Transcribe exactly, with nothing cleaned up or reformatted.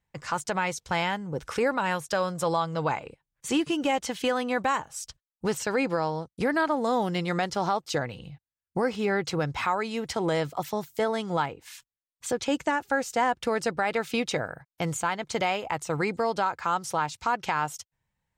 A customized plan with clear milestones along the way, so you can get to feeling your best. With Cerebral, you're not alone in your mental health journey. We're here to empower you to live a fulfilling life. So take that first step towards a brighter future and sign up today at Cerebral.com slash podcast.